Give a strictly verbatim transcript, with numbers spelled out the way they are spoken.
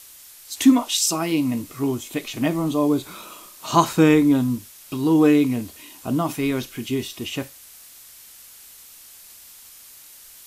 It's too much sighing in prose fiction. Everyone's always huffing and blowing, and enough air is produced to shift